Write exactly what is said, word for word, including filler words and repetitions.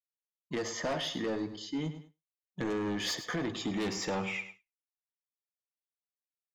Et S C H, il est avec qui? Euh, je sais plus avec qui il est S C H.